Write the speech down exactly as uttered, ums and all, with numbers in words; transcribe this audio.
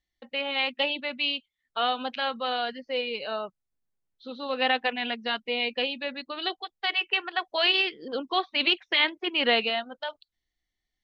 करते हैं कहीं पे भी, अ, मतलब अ, जैसे अ, सुसु वगैरह करने लग जाते हैं कहीं पे भी, कोई मतलब कुछ तरीके, मतलब कोई उनको सिविक सेंस ही नहीं रह गया है मतलब।